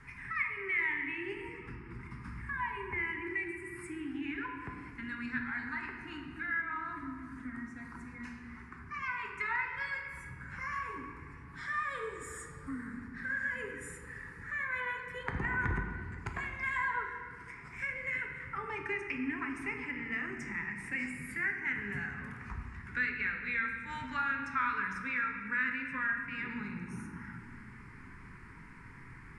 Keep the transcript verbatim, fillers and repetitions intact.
Hi, Nelly. Hi, Nelly. Nice to see you. And then we have our light pink girl. Turn her seconds here. Hey, darlings. Hi. Hi's. Hi's. Hi, my light pink girl. Hello. Hello. Oh my goodness. I know. I said hello, Tess. I said hello. But yeah, we are full-blown toddlers. We are ready for our families.